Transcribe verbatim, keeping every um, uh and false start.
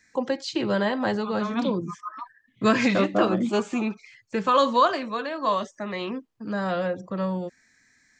competitiva, né? Mas eu gosto de Uhum. todos. Gosto Eu de todos. também. Assim, você falou vôlei, vôlei eu gosto também. Na, quando eu